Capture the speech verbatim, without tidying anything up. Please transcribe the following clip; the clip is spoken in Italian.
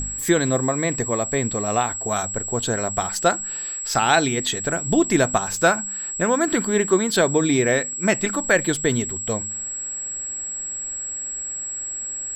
Azione normalmente con la pentola l'acqua per cuocere la pasta, sali eccetera, butti la pasta, nel momento in cui ricomincia a bollire metti il coperchio, spegni tutto.